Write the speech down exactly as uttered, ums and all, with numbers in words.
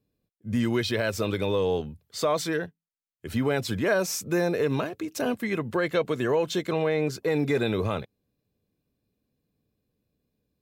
Do you wish you had something a little saucier? If you answered yes, then it might be time for you to break up with your old chicken wings and get a new honey.